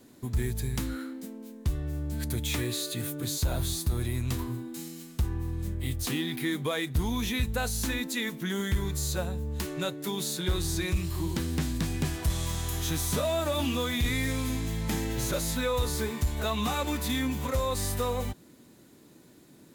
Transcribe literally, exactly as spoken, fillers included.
Убитих, хто честі вписав сторінку, і тільки байдужі та ситі плюються на ту сльозинку. Чи соромно їм за сльози, та мабуть їм просто